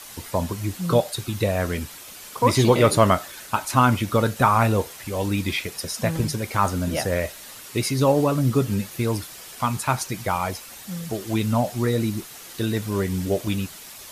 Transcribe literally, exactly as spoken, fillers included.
from, but you've got to be daring. This is what you you're talking about. At times, you've got to dial up your leadership to step mm. into the chasm and yeah. say, this is all well and good and it feels fantastic, guys, mm. but we're not really delivering what we need